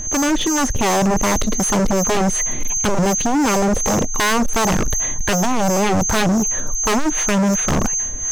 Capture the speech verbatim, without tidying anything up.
The motion was carried without a dissenting voice, and in a few moments they all set out, a very merry party, full of fun and frolic.